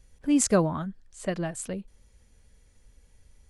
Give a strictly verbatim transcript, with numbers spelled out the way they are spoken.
"Please go on," said Leslie.